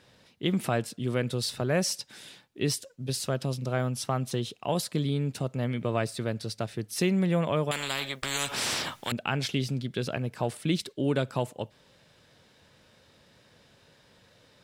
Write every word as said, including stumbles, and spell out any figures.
ebenfalls Juventus verlässt, ist bis zweitausenddreiundzwanzig ausgeliehen. Tottenham überweist Juventus dafür zehn Millionen Euro an Leihgebühr und anschließend gibt es eine Kaufpflicht oder Kaufoption.